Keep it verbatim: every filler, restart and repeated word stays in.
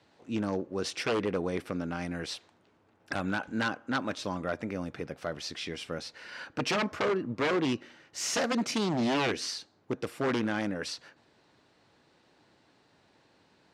you know, was traded away from the Niners. Um, not not not much longer. I think he only paid like five or six years for us. But John Brodie, seventeen years with the 49ers.